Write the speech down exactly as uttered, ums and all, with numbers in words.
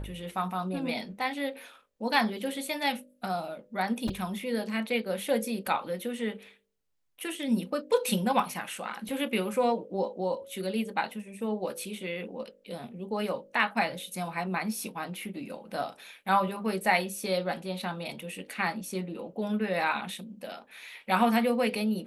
就是方方面面。嗯、但是我感觉就是现在呃软体程序的它这个设计搞的就是。就是你会不停的往下刷，就是比如说我我举个例子吧，就是说我其实我嗯如果有大块的时间，我还蛮喜欢去旅游的，然后我就会在一些软件上面就是看一些旅游攻略啊什么的，然后他就会给你